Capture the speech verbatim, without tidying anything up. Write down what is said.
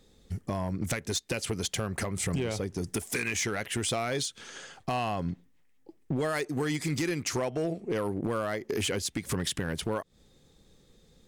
Um, in fact, this, that's where this term comes from. Yeah. It's like the, the finisher exercise. Um, where I where you can get in trouble, or where I, I speak from experience, where